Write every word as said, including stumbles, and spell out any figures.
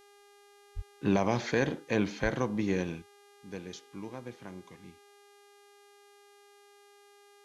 La va fer el Ferro Biel, de l'Espluga de Francolí.